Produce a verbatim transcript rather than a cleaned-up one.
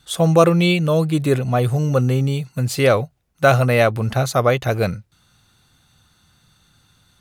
सम्बारूनि न गिदिर माइहुं मोननैनि मोनसेयाव दाहोनाया बुन्था साबाय थागोन।